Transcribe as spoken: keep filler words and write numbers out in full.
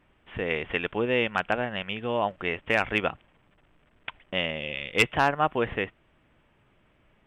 se, se le puede matar al enemigo aunque esté arriba. Eh, esta arma pues es